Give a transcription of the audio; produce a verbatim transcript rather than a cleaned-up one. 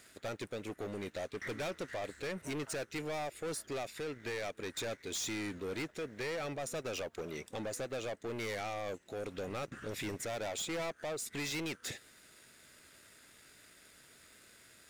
importante pentru comunitate. Pe de altă parte, inițiativa a fost la fel de apreciată și dorită de Ambasada Japoniei. Ambasada Japoniei a coordonat înființarea și a sprijinit